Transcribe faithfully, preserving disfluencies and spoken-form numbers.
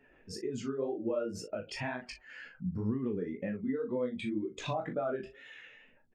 Israel was attacked brutally, and we are going to talk about it